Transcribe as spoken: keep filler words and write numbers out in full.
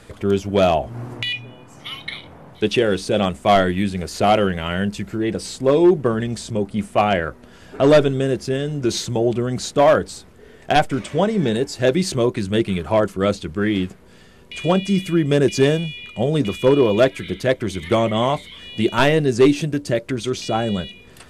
as well. The chair is set on fire using a soldering iron to create a slow-burning smoky fire. eleven minutes in, the smoldering starts. After twenty minutes, heavy smoke is making it hard for us to breathe. twenty-three minutes in, only the photoelectric detectors have gone off. The ionization detectors are silent.